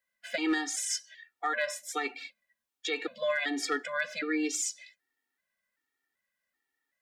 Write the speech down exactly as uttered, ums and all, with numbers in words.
famous artists like Jacob Lawrence or Dorothy Reese.